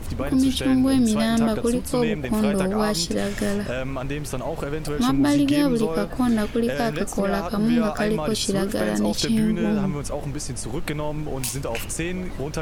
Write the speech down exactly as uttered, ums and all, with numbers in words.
Ku mitumbu emiramba kuliko obukondo obwa kiragala. Mabbali ga buli kakonda kuliko akakoola kamu nga kaliko kiragala ne kyenvu.